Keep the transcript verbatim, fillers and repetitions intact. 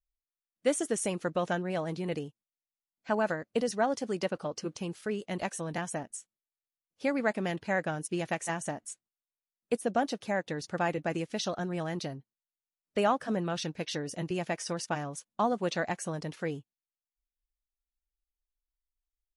This is the same for both Unreal and Unity. However, it is relatively difficult to obtain free and excellent assets. Here we recommend Paragon's V F X assets. It's the bunch of characters provided by the official Unreal Engine. They all come in motion pictures and V F X source files, all of which are excellent and free.